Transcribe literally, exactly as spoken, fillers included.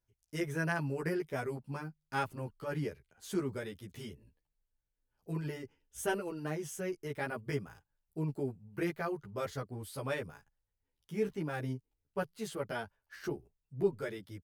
एकजना मोडेलका रूपमा आफ्नो करियर सुरु गरेकी थिइन्। उनले सन् उन्नाइस सय एकानब्बेमा उनको ब्रेकआउट वर्षको समयमा कीर्तिमानी पच्चिसवटा सो बुक गरेकी